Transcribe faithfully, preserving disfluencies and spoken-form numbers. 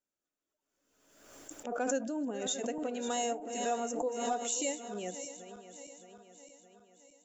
Пока ты думаешь, я так понимаю, у тебя мозгов вообще нет.